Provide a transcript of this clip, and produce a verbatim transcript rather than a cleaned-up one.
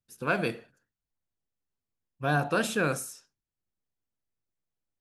Você vai ver. Vai a tua chance.